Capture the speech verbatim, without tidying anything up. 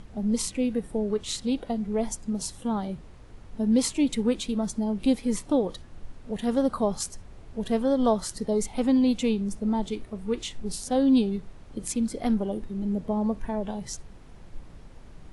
a mystery before which sleep and rest must fly, a mystery to which he must now give his thought, whatever the cost, whatever the loss to those heavenly dreams the magic of which was so new it seemed to envelope him in the balm of paradise.